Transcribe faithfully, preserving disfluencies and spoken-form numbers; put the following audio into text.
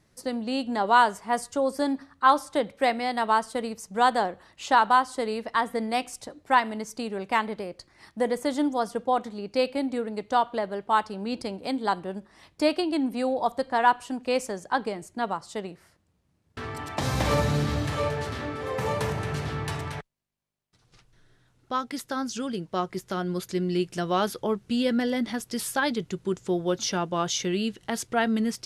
Muslim League Nawaz has chosen ousted Premier Nawaz Sharif's brother Shahbaz Sharif as the next prime ministerial candidate. The decision was reportedly taken during a top-level party meeting in London, taking in view of the corruption cases against Nawaz Sharif. Pakistan's ruling Pakistan Muslim League Nawaz or P M L N has decided to put forward Shahbaz Sharif as Prime Minister